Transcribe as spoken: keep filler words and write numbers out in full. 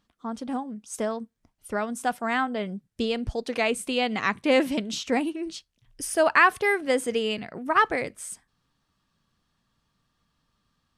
haunted home, still throwing stuff around and being poltergeisty and active and strange. So after visiting Robert's